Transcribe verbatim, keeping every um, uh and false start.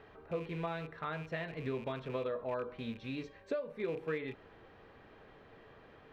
Pokemon content. I do a bunch of other R P Gs, so feel free to